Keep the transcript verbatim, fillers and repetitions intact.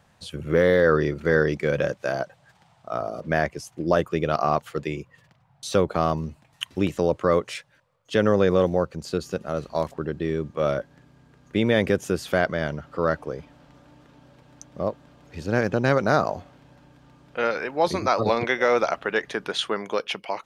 is very, very good at that. Uh, Mac is likely going to opt for the SOCOM lethal approach. Generally a little more consistent, not as awkward to do, but B-Man gets this Fat Man correctly. Well, he doesn't have it now. Uh, it wasn't that long ago that I predicted the swim glitch apocalypse.